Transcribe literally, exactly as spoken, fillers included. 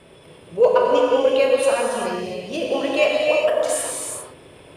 वो अपनी उम्र के अनुसार जी रही है। ये उम्र के और पच्चीस